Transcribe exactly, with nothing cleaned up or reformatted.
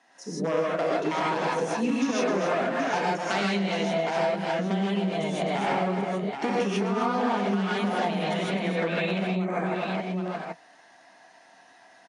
work of the future work of kindness, of cleanliness, of the draw and mindfulness in your brain.